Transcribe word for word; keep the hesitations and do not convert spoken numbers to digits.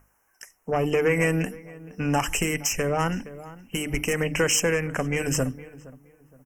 While living in Nakhichevan, he became interested in communism.